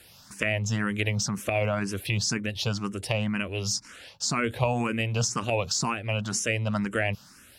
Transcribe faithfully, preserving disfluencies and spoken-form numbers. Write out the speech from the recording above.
fans here and getting some photos, a few signatures with the team, and it was so cool. And then just the whole excitement of just seeing them in the grand